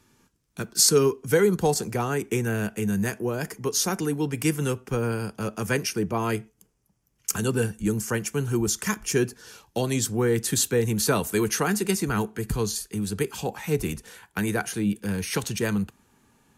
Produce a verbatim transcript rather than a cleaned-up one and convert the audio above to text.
Uh, so very important guy in a in a network, but sadly will be given up uh, uh, eventually by another young Frenchman who was captured on his way to Spain himself. They were trying to get him out because he was a bit hot-headed and he'd actually uh, shot a German